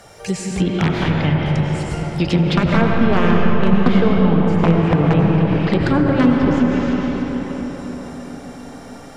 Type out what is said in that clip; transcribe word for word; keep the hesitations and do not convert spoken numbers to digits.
to see our identities. You can check out the app in the show notes. There's a link. Click on the link to